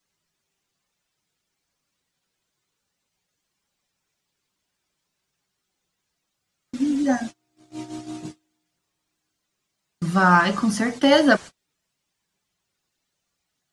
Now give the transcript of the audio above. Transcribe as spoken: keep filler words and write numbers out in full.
Vai, com certeza.